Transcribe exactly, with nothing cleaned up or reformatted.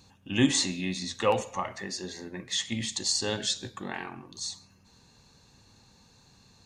Lucy uses golf practice as an excuse to search the grounds.